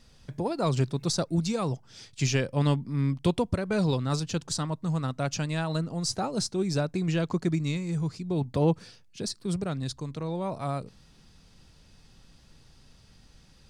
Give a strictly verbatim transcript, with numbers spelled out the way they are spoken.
povedal, že toto sa udialo. Čiže ono, m, toto prebehlo na začiatku samotného natáčania, len on stále stojí za tým, že ako keby nie je jeho chybou to, že si tú zbraň neskontroloval a